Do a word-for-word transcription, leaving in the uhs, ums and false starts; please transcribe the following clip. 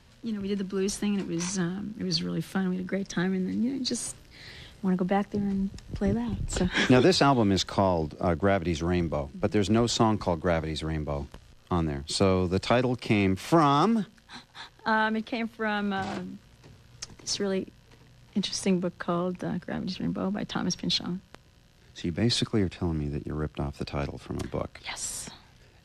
You know, we did the blues thing, and it was um, it was really fun. We had a great time, and then, you know, just want to go back there and play loud. So. Now, this album is called uh, Gravity's Rainbow, but there's no song called Gravity's Rainbow on there. So the title came from... Um, it came from uh, this really interesting book called uh, Gravity's Rainbow by Thomas Pynchon. So you basically are telling me that you ripped off the title from a book. Yes.